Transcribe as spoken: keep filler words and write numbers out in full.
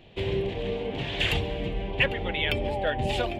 Everybody has to start somewhere.